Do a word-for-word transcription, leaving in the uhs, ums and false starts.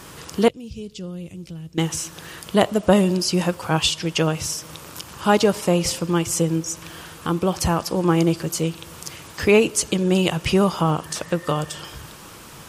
Let me hear joy and gladness. Let the bones you have crushed rejoice. Hide your face from my sins and blot out all my iniquity. Create in me a pure heart, O God,